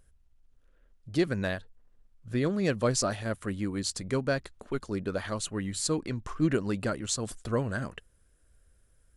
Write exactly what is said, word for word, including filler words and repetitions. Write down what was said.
Given that, the only advice I have for you is to go back quickly to the house where you so imprudently got yourself thrown out.